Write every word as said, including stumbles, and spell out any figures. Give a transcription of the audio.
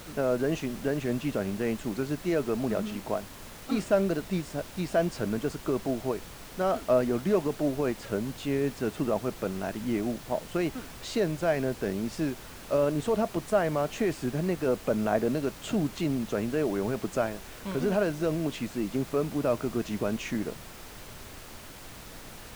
呃人群人权暨转型正义处，这是第二个幕僚机关。第三个的第三第三层呢，就是各部会。那呃有六个部会承接着促转会本来的业务，哈、哦，所以现在呢，等于是呃你说他不在吗？确实，他那个本来的那个促进转型正义委员会不在了，可是他的任务其实已经分布到各个机关去了。